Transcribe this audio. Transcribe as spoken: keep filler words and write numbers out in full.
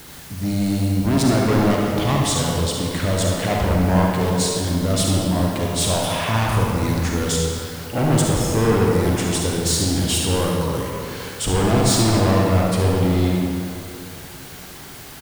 The reason I bring up the top sale is because our capital markets and investment market saw half of the interest, almost a third of the interest that it's seen historically. So we're not seeing a lot of activity